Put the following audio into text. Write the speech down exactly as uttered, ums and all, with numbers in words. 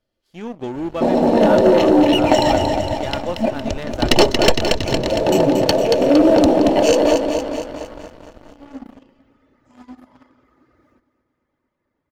সিও গৰুৰ বাবে ত্যাগত আনিলে